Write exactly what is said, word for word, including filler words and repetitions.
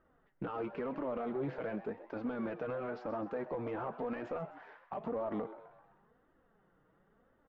No, y quiero probar algo diferente. Entonces me meto en el restaurante de comida japonesa a probarlo.